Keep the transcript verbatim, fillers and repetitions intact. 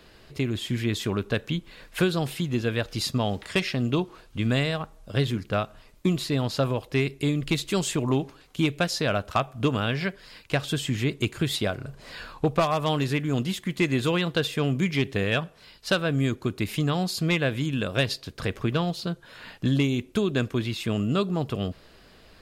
Le sujet sur le tapis, faisant fi des avertissements crescendo du maire. Résultat, une séance avortée et une question sur l'eau qui est passée à la trappe. Dommage, car ce sujet est crucial. Auparavant, les élus ont discuté des orientations budgétaires. Ça va mieux côté finances, mais la ville reste très prudente. Les taux d'imposition n'augmenteront pas.